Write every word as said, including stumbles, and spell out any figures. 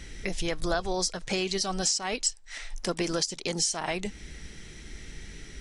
If you have levels of pages on the site, they'll be listed inside.